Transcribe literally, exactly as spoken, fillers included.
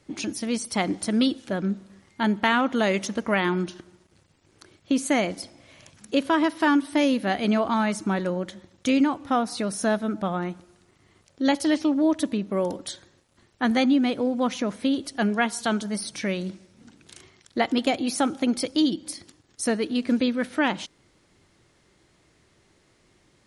entrance of his tent to meet them and bowed low to the ground. He said, "If I have found favour in your eyes, my lord, do not pass your servant by. Let a little water be brought, and then you may all wash your feet and rest under this tree. Let me get you something to eat, so that you can be refreshed."